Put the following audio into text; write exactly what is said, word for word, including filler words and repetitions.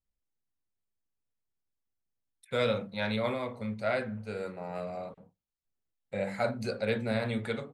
فعلا يعني انا كنت قاعد مع حد قريبنا يعني وكده،